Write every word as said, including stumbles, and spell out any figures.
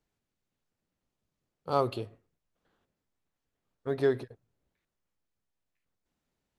Ah, ok. Ok, ok.